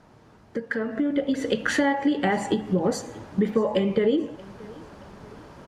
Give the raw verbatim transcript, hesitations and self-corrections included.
The computer is exactly as it was before entering.